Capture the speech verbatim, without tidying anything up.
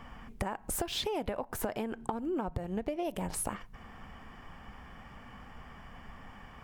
så skjer det også en annen bønnebevegelse.